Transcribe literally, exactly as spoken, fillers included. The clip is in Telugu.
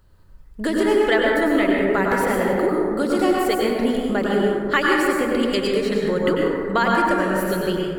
గుజరాత్ ప్రభుత్వం నడిపే పాఠశాలలకు గుజరాత్ సెకండరీ మరియు హైయర్ సెకండరీ ఎడ్యుకేషన్ బోర్డు బాధ్యత వహిస్తుంది.